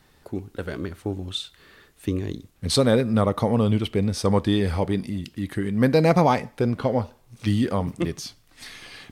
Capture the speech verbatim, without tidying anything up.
kunne lade være med at få vores fingre i. Men sådan er det, når der kommer noget nyt og spændende, så må det hoppe ind i, i køen. Men den er på vej, den kommer lige om lidt.